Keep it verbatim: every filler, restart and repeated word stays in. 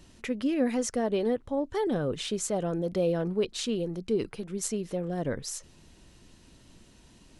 Tregear has got in at Polpenno, she said on the day on which she and the Duke had received their letters.